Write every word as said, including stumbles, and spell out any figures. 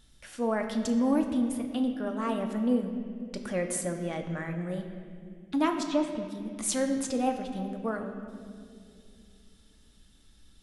Flora can do more things than any girl I ever knew, declared Sylvia admiringly. And I was just thinking that the servants did everything in the world.